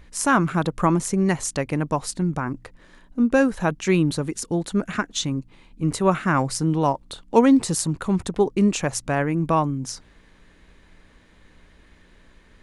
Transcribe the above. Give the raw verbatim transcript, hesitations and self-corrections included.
Sam had a promising nest egg in a Boston bank, and both had dreams of its ultimate hatching into a house and lot, or into some comfortable interest-bearing bonds.